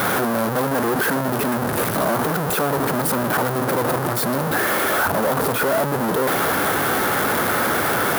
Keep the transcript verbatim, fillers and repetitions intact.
بين الورشة دي كانت أعتقد شهرت مثلا من حوالي تلات أربع سنين أو أكتر شوية قبل الموضوع.